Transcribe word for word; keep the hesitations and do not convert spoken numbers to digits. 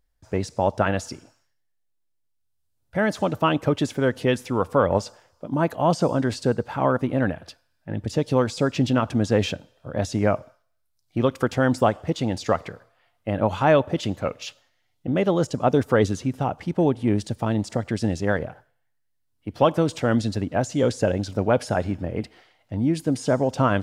Baseball Dynasty. Parents want to find coaches for their kids through referrals, but Mike also understood the power of the internet, and in particular, search engine optimization, or S E O. He looked for terms like pitching instructor and Ohio pitching coach, and made a list of other phrases he thought people would use to find instructors in his area. He plugged those terms into the S E O settings of the website he'd made and used them several times